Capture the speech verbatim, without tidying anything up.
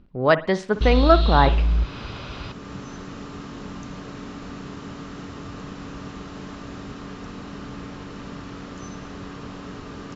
What does the thing look like?